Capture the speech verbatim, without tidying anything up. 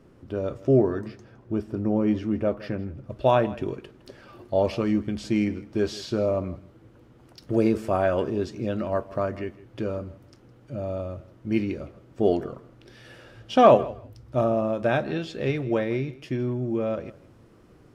uh, forge with the noise reduction applied to it. Also, you can see that this um, WAV file is in our project uh, uh, media folder. So uh, that is a way to uh,